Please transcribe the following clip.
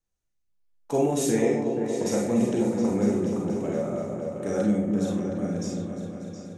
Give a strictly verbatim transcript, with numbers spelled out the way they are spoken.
¿Cómo sé? O sea, ¿cuánto tengo que comer ahorita como para quedarme en mi peso normal así?